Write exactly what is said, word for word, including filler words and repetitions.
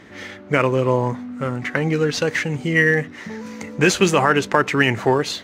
Got a little uh, triangular section here. This was the hardest part to reinforce.